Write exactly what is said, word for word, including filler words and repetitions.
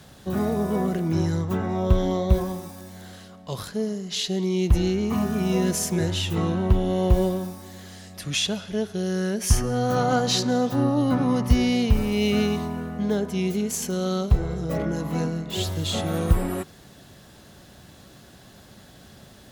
میاد آخه شنیدی اسمشو تو شهر قصه‌اش نبودی ندیدی سر نوشتشو